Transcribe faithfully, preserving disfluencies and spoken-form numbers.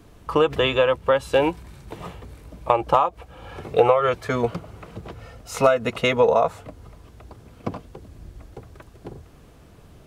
clip that you gotta press in on top in order to slide the cable off.